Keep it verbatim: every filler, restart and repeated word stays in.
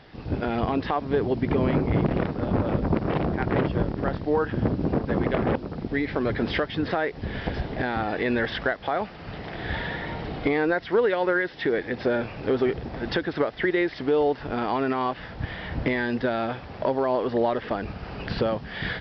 Uh, on top of it will be going a piece of uh, half inch uh, press board that we got free from a construction site uh, in their scrap pile. And that's really all there is to it. It's a, it, was a, it took us about three days to build, uh, on and off, and uh, overall it was a lot of fun. So.